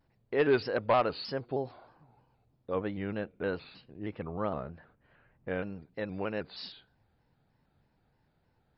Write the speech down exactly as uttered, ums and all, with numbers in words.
It is about as simple of a unit as you can run, and and when it's